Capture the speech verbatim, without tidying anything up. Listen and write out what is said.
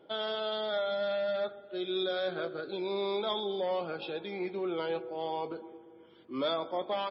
الله فإن الله شديد العقاب. ما قطع